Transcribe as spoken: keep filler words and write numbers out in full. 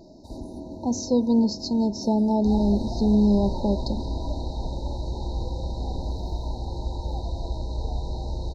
Особенности национальной зимней охоты.